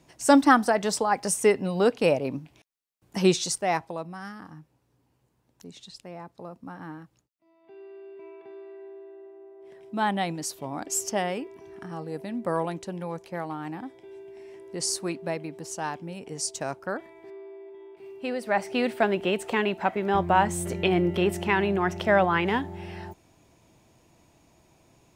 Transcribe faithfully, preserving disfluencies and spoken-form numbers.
Sometimes I just like to sit and look at him. He's just the apple of my eye. He's just the apple of my eye. My name is Florence Tate. I live in Burlington, North Carolina. This sweet baby beside me is Tucker. He was rescued from the Gates County Puppy Mill bust in Gates County, North Carolina.